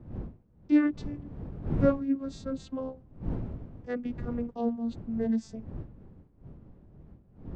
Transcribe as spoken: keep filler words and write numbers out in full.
irritated, though he was so small, and becoming almost menacing.